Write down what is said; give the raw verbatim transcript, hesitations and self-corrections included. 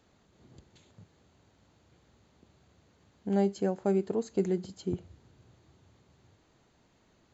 найти алфавит русский для детей